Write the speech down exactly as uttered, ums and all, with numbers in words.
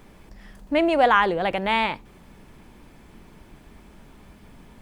ไม่มีเวลาหรืออะไรกันแน่